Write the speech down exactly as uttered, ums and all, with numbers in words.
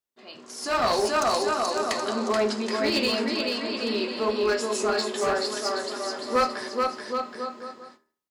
So, so, so, I'm going to be creating the vocalist slash guitarist Rook, Rook, Rook, Rook, Rook.